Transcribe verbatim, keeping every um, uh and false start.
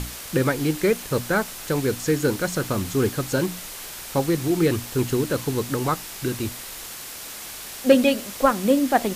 đẩy mạnh liên kết, hợp tác trong việc xây dựng các sản phẩm du lịch hấp dẫn. Phóng viên Vũ Miền, thường trú tại khu vực Đông Bắc đưa tin. Bình Định, Quảng Ninh và thành